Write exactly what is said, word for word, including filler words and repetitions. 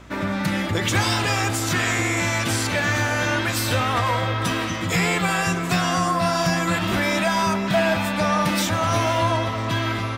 The clouded streets scare me so. Even though I repeat, I have control.